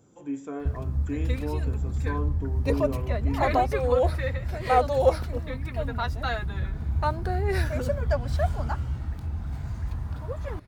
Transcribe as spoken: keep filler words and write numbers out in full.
design on James Bond there's a song to do your routine. 아 나도 나도 갱신 문제 다시 따야 돼. 안 돼. 갱신 볼 때 뭐 쉬었구나?